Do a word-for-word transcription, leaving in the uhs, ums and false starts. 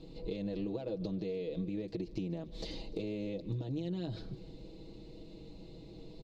en el lugar donde vive Cristina. Eh, mañana